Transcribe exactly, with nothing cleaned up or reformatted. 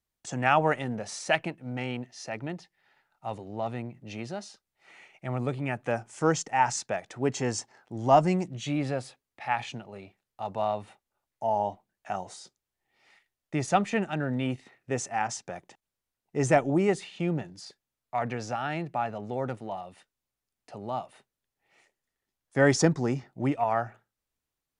So now we're in the second main segment of loving Jesus, and we're looking at the first aspect, which is loving Jesus passionately above all else. The assumption underneath this aspect is that we as humans are designed by the Lord of love to love. Very simply, we are